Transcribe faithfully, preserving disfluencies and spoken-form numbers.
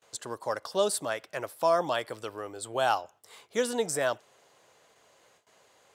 to record a close mic and a far mic of the room as well. Here's an example.